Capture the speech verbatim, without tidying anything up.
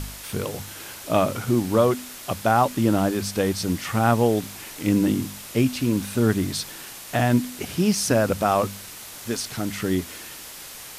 Phil, uh, who wrote about the United States and traveled in the eighteen thirties. And he said about this country,